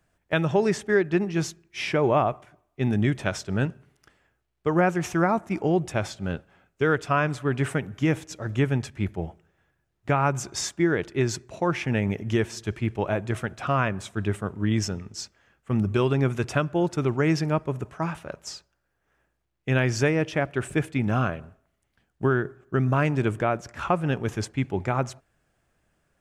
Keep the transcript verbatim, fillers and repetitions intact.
And the Holy Spirit didn't just show up in the New Testament, but rather throughout the Old Testament, there are times where different gifts are given to people. God's Spirit is portioning gifts to people at different times for different reasons, from the building of the temple to the raising up of the prophets. In Isaiah chapter fifty-nine, we're reminded of God's covenant with his people, God's